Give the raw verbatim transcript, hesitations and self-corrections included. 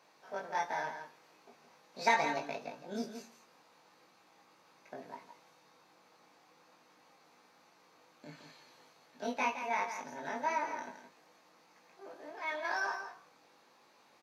Kurwa to żaden nie powiedział, nic. Kurwa. I tak zawsze, no, no, kurwa, no.